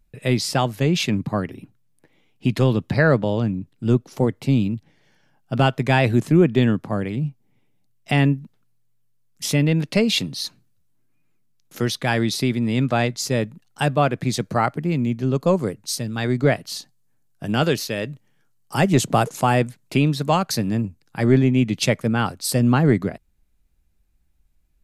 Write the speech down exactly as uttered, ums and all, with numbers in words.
a salvation party. He told a parable in Luke fourteen about the guy who threw a dinner party and sent invitations. First guy receiving the invite said, I bought a piece of property and need to look over it. Send my regrets. Another said, I just bought five teams of oxen and I really need to check them out. Send my regret.